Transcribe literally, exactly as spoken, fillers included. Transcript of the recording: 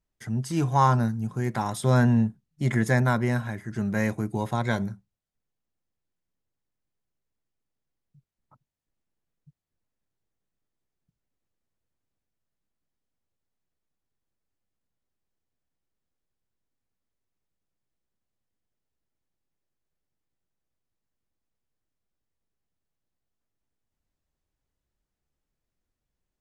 什么计划呢？你会打算一直在那边，还是准备回国发展呢？